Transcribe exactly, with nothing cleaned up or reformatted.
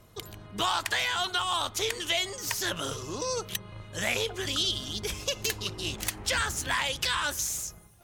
But they are not invincible. They bleed, just like us.